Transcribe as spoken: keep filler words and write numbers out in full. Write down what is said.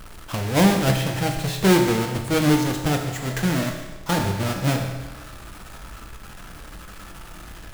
How long I should have to stay there before Missus Packard's return, I did not know.